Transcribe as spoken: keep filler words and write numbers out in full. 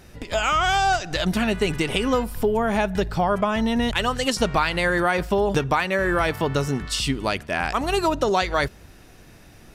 Uh, I'm trying to think. Did Halo four have the carbine in it? I don't think it's the binary rifle. The binary rifle doesn't shoot like that. I'm gonna go with the light rifle.